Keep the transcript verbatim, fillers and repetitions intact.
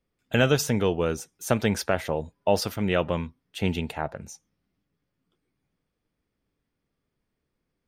Another single was "Something Special," also from the album "Changing Cabins".